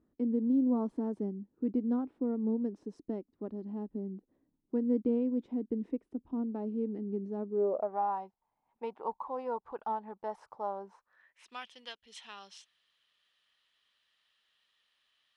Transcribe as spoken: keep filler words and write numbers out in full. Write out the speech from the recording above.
In the meanwhile Sazen, who did not for a moment suspect what had happened, when the day which had been fixed upon by him and Genzaburô arrived, made O Koyo put on her best clothes, smartened up his house,